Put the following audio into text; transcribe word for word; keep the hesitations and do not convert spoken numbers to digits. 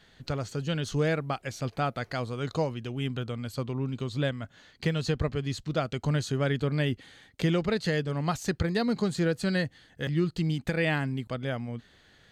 Tutta la stagione su erba è saltata a causa del Covid. Wimbledon è stato l'unico slam che non si è proprio disputato e con esso i vari tornei che lo precedono, ma se prendiamo in considerazione eh, gli ultimi tre anni, parliamo